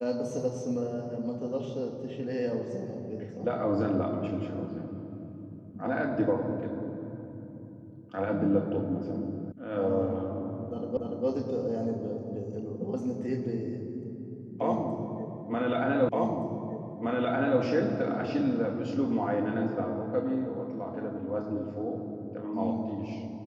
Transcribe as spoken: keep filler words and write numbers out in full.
لا بس بس ما ما تقدرش تشيل هي اوزان او كده صح؟ لا اوزان، لا ما اشيلش اوزان. على قدي برضه كده، على قد اللابتوب مثلا. اه آه. الدرجات الدرجات دي بتبقى يعني ب... ب... الوزن التقيل بي... بيت... اه ما انا لا انا لو ما انا لا انا لو شلت اشيل باسلوب معين، انا انزل على ركبي واطلع كده بالوزن لفوق تمام، ما مم. اوطيش.